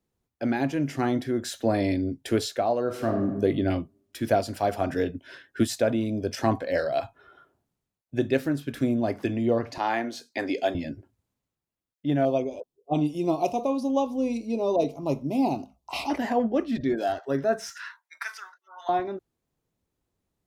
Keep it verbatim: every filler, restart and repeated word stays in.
imagine trying to explain to a scholar from the, you know, two thousand five hundred who's studying the Trump era, the difference between like the New York Times and the Onion. You know, like, you know, I thought that was a lovely, you know, like, I'm like, man, how the hell would you do that? Like, that's because they're relying on